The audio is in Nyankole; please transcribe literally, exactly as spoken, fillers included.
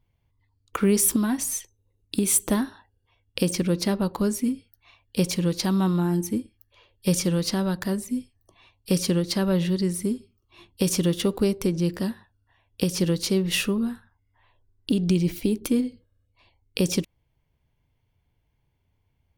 Christmas, Easter, ekiro ky'abakozi, ekiro ky'amamanzi, ekiro ky'abakazi, ekiro ky'abajulizi, ekiro ky'okwetegyeka, ekiro ky'ebishuba, Eid al-Fitr, ekiro